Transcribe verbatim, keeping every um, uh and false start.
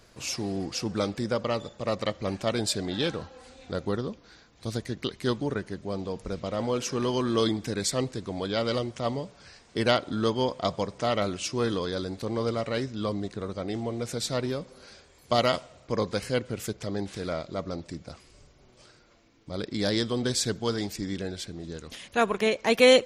su, su plantita para, para trasplantar en semillero, ¿de acuerdo? Entonces, ¿qué, ¿qué ocurre? Que cuando preparamos el suelo, lo interesante, como ya adelantamos, era luego aportar al suelo y al entorno de la raíz los microorganismos necesarios para proteger perfectamente la, la plantita. ¿Vale? Y ahí es donde se puede incidir en el semillero. Claro, porque hay que